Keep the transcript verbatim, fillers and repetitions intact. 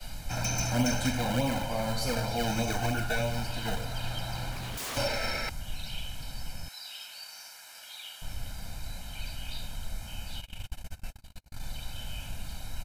I'm at two point one require, so a whole another one hundred thousand to go.